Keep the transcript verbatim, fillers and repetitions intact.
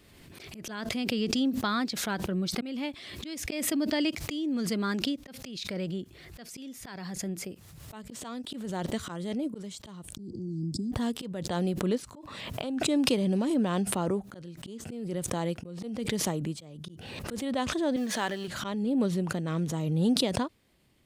इतलात हैं कि ये टीम पाँच अफराद पर मुश्तमिल है जो इस केस से मुतालिक तीन मुल्ज़िमान की तफ्तीश करेगी। तफसील सारा हसन से। पाकिस्तान की वज़ारत ख़ारजा ने गुज़श्ता हफ्ते ऐलान किया था कि बरतानवी पुलिस को एम क्यू एम के रहनुमा इमरान फारूक कत्ल केस में गिरफ्तार एक मुल्ज़िम तक रसाई दी जाएगी। वज़ीर दाखिला चौधरी निसार अली खान ने मुल्ज़िम का नाम ज़ाहिर नहीं किया था।